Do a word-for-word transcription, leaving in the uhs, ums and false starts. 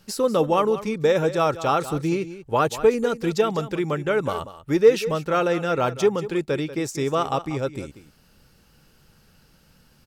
ઓગણીસસો નવ્વાણુંથી બે હજાર ચાર સુધી વાજપેયીના ત્રીજા મંત્રીમંડળમાં વિદેશ મંત્રાલયના રાજ્યમંત્રી તરીકે સેવા આપી હતી.